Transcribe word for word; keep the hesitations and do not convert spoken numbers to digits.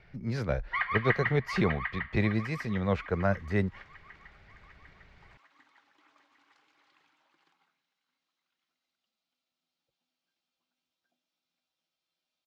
Не знаю, это как-нибудь тему переведите немножко на день.